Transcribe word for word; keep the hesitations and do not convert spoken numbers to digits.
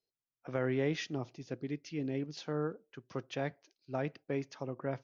A variation of this ability enables her to project light-based holographic